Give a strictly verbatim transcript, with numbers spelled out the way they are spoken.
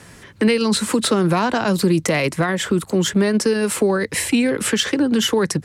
De Nederlandse Voedsel- en Warenautoriteit waarschuwt consumenten voor vier verschillende soorten